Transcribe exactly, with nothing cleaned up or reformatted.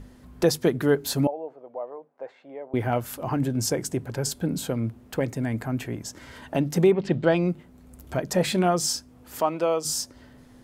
Disparate groups from all over the world. This year we have one hundred sixty participants from twenty-nine countries. And to be able to bring practitioners, funders,